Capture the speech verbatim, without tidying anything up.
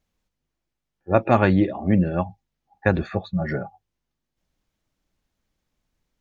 L'appareiller en une heure en cas de force majeure.